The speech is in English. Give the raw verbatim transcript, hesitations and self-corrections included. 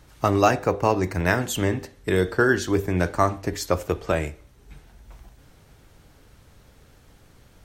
Unlike a public announcement, it occurs within the context of the play.